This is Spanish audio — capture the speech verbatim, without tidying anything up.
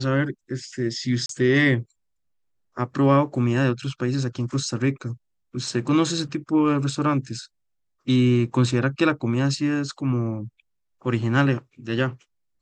Saber este, si usted ha probado comida de otros países aquí en Costa Rica. ¿Usted conoce ese tipo de restaurantes y considera que la comida así es como original de de allá?